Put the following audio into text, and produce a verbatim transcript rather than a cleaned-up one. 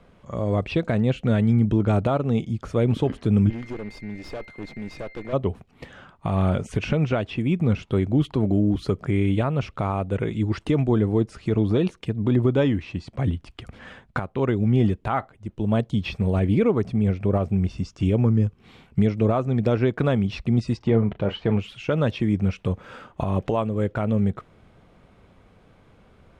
вообще, конечно, они неблагодарны и к своим собственным лидерам семидесятых-восьмидесятых годов. Совершенно же очевидно, что и Густав Гусак, и Янош Кадр, и уж тем более Войцех Ярузельский, это были выдающиеся политики, которые умели так дипломатично лавировать между разными системами, между разными даже экономическими системами, потому что всем совершенно очевидно, что плановая экономика